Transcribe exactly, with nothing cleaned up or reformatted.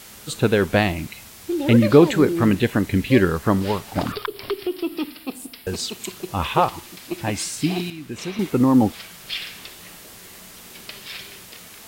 to their bank, and you go to it from a different computer, from work one. Says, aha, I see this isn't the normal